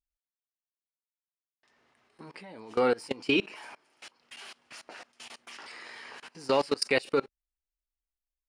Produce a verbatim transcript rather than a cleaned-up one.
Okay, we'll go to Cintiq. This is also Sketchbook